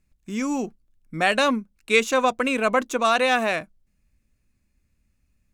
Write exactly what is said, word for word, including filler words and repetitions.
You madam, Keshav ਆਪਣੀ rubber ਚਬਾ ਰਿਹਾ ਹੈ।